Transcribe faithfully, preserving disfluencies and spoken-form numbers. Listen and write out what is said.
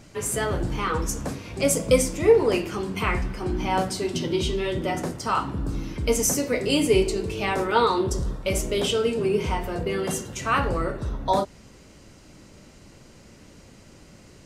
seven pounds. It's extremely compact compared to traditional desktop. It's super easy to carry around, especially when you have a business traveler or